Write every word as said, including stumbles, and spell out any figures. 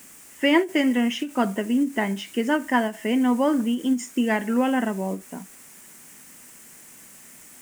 Fer entendre a un xicot de vint anys què és el que ha de fer no vol dir instigar-lo a la revolta.